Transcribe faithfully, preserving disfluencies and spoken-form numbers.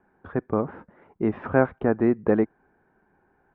Repov est frère cadet d'Alexandre.